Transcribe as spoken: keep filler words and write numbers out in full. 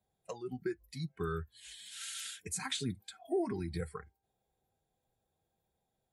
a little bit deeper, it's actually totally different.